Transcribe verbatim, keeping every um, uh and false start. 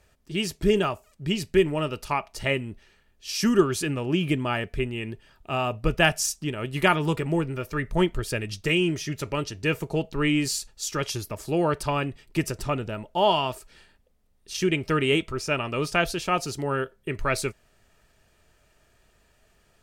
he's been a he's been one of the top ten shooters in the league, in my opinion. Uh, but that's, you know, you got to look at more than the three-point percentage. Dame shoots a bunch of difficult threes, stretches the floor a ton, gets a ton of them off. Shooting thirty-eight percent on those types of shots is more impressive.